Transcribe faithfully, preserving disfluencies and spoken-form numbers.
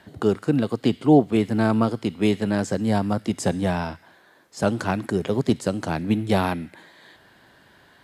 เกิดขึ้นแล้วก็ติดรูปเวทนามาก็ติดเวทนาสัญญามาติดสัญญาสังขารเกิดแล้วก็ติดสังขารวิญญาณ